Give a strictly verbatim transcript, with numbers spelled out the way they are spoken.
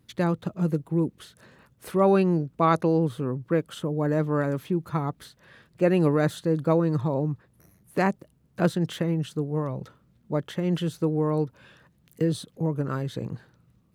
out to other groups, throwing bottles or bricks or whatever at a few cops, getting arrested, going home. That doesn't change the world. What changes the world is organizing.